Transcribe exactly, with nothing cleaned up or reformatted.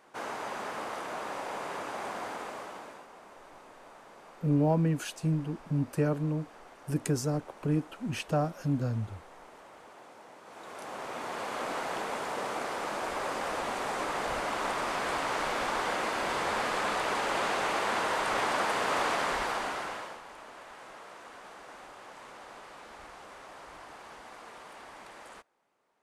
Um homem vestindo um terno de casaco preto está andando.